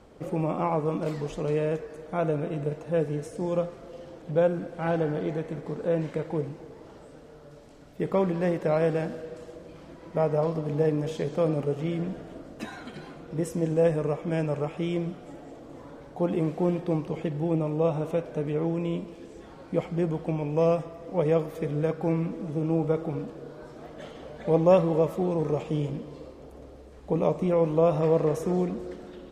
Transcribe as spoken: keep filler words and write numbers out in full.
ما أعظم البشريات على مائدة هذه السورة، بل على مائدة القرآن ككل. في قول الله تعالى بعد أعوذ بالله من الشيطان الرجيم: بسم الله الرحمن الرحيم، قل إن كنتم تحبون الله فاتبعوني يحببكم الله ويغفر لكم ذنوبكم والله غفور رحيم. قل أطيعوا الله والرسول